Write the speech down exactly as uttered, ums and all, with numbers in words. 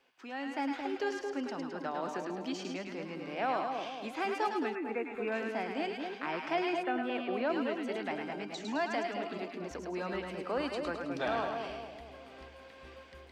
구연산 한두 스푼 정도 넣어서 녹이시면 되는데요. 이 산성물질의 구연산은 알칼리성의 오염물질을 만나면 중화작용을 일으키면서 오염을 제거해 주거든요. 네.